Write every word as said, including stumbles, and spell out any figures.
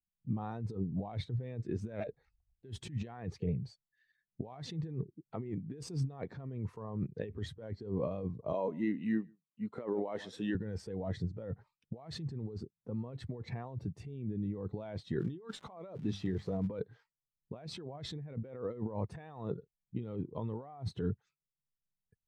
minds of Washington fans is that there's two Giants games. Washington, I mean, this is not coming from a perspective of, oh, you you you cover Washington, so you're going to say Washington's better. Washington was the much more talented team than New York last year. New York's caught up this year some, but last year Washington had a better overall talent, you know, on the roster.